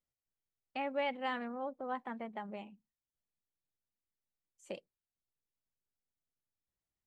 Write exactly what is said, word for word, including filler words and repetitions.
Es verdad, a mí me gustó bastante también. Sí.